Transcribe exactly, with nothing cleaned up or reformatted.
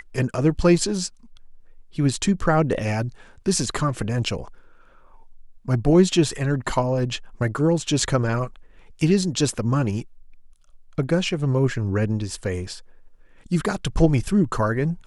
and other places?" He was too proud to add, "This is confidential. My boys just entered college. My girls just come out. It isn't just the money." A gush of emotion reddened his face. "You've got to pull me through, Cargan.